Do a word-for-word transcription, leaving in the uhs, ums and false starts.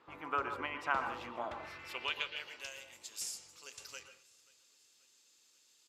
You can vote as many times as you want. So wake up every day and just click, click.